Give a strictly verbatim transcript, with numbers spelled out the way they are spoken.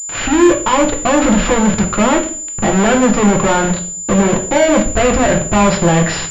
flew out over the front of the car and landed on the ground, among all of Peter and Paul's legs.